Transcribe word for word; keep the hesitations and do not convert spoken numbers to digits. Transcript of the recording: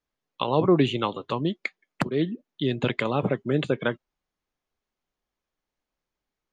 A l'obra original d'Atòmic, Turell hi intercalà fragments de caràcter polític.